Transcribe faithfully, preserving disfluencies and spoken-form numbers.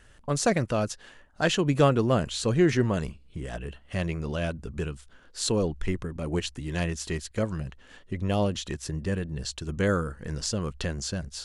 On second thoughts, I shall be gone to lunch, so here's your money," he added, handing the lad the bit of soiled paper by which the United States government acknowledged its indebtedness to the bearer in the sum of ten cents.